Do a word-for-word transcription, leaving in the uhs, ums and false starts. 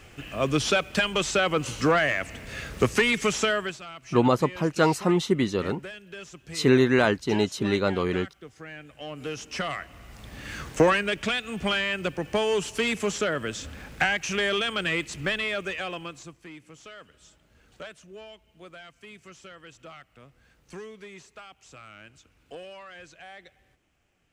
of the September seventh draft. The fee for service option. 로마서 팔 장 삼십이 절은 진리를 알지니 진리가 너희를 For in the Clinton plan, the proposed fee for service actually eliminates many of the elements of fee for service. Let's walk with our fee for service doctor through these stop signs, or as Ag